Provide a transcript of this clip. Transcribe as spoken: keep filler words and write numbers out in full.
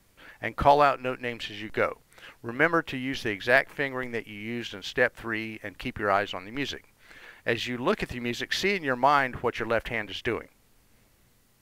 and call out note names as you go. Remember to use the exact fingering that you used in step three and keep your eyes on the music. As you look at the music, see in your mind what your left hand is doing.